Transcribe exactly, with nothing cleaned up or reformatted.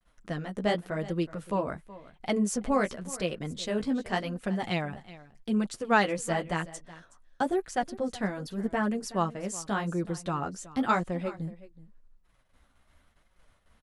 them at the Bedford the week before, and in support of the statement showed him a cutting from the Era, in which the writer said that other acceptable terms were the Bounding Suaves, Steingruber's dogs, and Arthur Hignan.